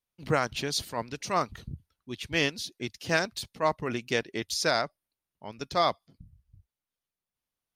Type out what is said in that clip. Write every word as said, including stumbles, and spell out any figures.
branches from the trunk, which means it can't properly get its sap on the top.